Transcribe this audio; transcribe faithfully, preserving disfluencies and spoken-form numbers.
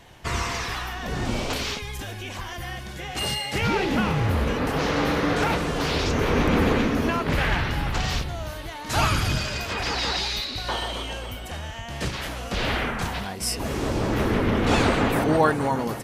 Nice. Four normal attacks.